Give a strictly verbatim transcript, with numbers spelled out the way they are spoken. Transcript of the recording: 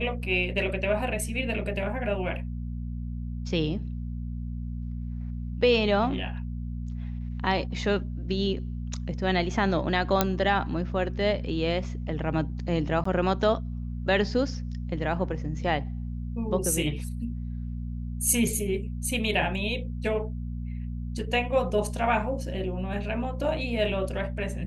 lo que, de lo que te vas a recibir, de lo que te vas a graduar. Sí. Pero Ya. hay- yo vi, estuve analizando una contra muy fuerte y es el, ramo- el trabajo remoto versus el trabajo presencial. ¿Vos Uh, qué sí. opinas? Sí, sí. Sí, mira, a mí, yo, yo tengo dos trabajos, el uno es remoto y el otro es presencial.